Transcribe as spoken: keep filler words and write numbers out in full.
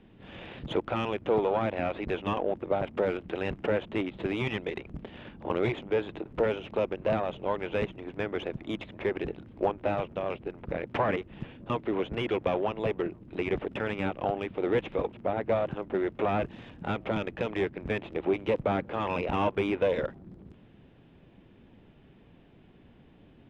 So Connally told the White House he does not want the Vice President to lend prestige to the union meeting. On a recent visit to the President's Club in Dallas, an organization whose members have each contributed one thousand dollars to the Democratic Party, Humphrey was needled by one labor leader for turning out only for the rich folks. By God, Humphrey replied, I'm trying to come to your convention. If we can get by Connally, I'll be there.